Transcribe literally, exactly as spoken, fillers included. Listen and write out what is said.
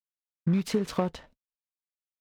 nytiltrådt.